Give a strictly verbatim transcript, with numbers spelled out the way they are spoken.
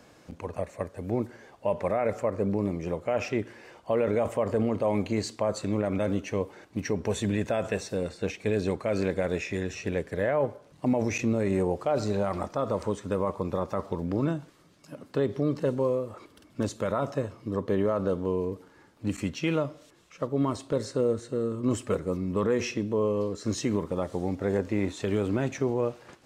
Un portar foarte bun, o apărare foarte bună, mijlocașii au alergat foarte mult, au închis spații, nu le-am dat nicio, nicio posibilitate să, să-și creeze ocaziile care și, și le creau. Am avut și noi ocaziile, le-am ratat, au fost câteva contraatacuri bune. Trei puncte bă, nesperate, într-o perioadă bă, dificilă. Și acum sper să, să, nu sper, că îmi doresc și bă, sunt sigur că dacă vom pregăti serios meciul, bă,